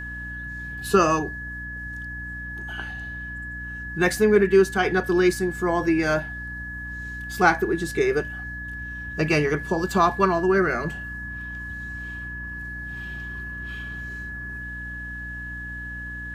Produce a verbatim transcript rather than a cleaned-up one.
So the next thing we're going to do is tighten up the lacing for all the uh, slack that we just gave it. Again, you're going to pull the top one all the way around.